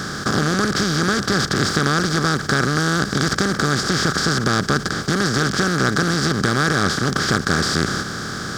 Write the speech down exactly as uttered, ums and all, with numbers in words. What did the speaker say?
عموماً چھِ یِمَے ٹٮ۪سٹ اِستعمال یِوان کرنہٕ یِتھ کٔنۍ کٲنٛسہِ تہِ شخصس باپتھ ییٚمِس دِلچٮ۪ن رگن ہٕنٛزِ بٮ۪مارِ آسنُک شک آسہِ